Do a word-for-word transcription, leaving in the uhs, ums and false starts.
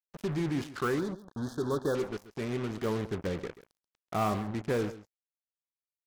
to do these trades, you should look at it the same as going to Vegas. Um, because